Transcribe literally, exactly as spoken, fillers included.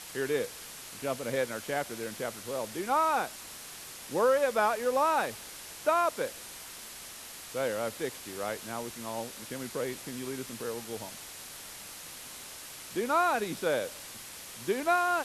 Here it is. I'm jumping ahead in our chapter there in chapter twelve. Do not worry about your life. Stop it. There, I fixed you, right? Now we can all, can we pray? Can you lead us in prayer? We'll go home. Do not, he says. Do not